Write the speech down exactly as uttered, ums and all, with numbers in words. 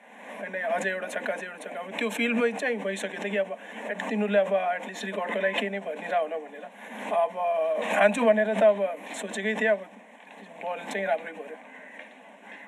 होइन अझै एउटा छक्का अझै एउटा छक्का अब त्यो फिल चाहिँ भइसक्यो त कि अब एट तिनीहरूले अब एटलिस्ट रिकर्डको लागि केही नै भनिरहन भनेर अब खान्छु भनेर त अब सोचेकै थिएँ अब बल चाहिँ राम्रै भयो